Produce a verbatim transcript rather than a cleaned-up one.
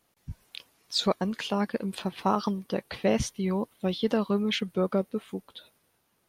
Zur Anklage im Verfahren der Quaestio war jeder römische Bürger befugt.